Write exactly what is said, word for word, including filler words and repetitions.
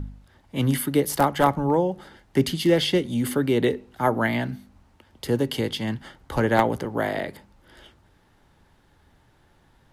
and you forget stop, drop, and roll, they teach you that shit, you forget it. I ran to the kitchen, put it out with a rag.